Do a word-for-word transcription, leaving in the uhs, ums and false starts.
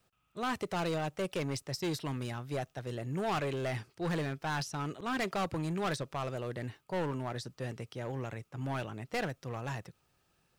Lahti tarjoaa tekemistä syyslomiaan viettäville nuorille. Puhelimen päässä on Lahden kaupungin nuorisopalveluiden koulunuorisotyöntekijä Ulla-Riitta Moilanen. Tervetuloa lähetykseen.